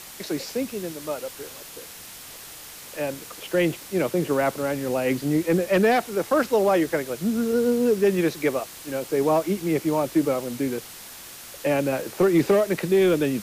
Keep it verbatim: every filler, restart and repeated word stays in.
actually sinking in the mud up here like this. And strange, you know, things are wrapping around your legs. And, you, and, and after the first little while, you're kind of going, then you just give up. You know, say, well, eat me if you want to, but I'm going to do this. And uh, th you throw it in a canoe, and then you